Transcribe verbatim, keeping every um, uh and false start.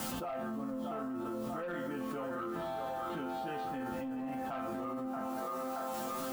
decided we're going to serve as a very good filter to assist in, in any type of movement.